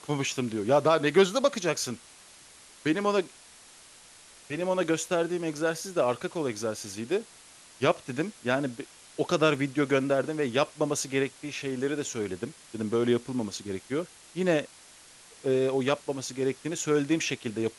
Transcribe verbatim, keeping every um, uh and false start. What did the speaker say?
bakmamıştım diyor. Ya daha ne gözle bakacaksın? Benim ona benim ona gösterdiğim egzersiz de arka kol egzersiziydi. Yap dedim. Yani o kadar video gönderdim ve yapmaması gerektiği şeyleri de söyledim. Dedim böyle yapılmaması gerekiyor. Yine e, o yapmaması gerektiğini söylediğim şekilde yap,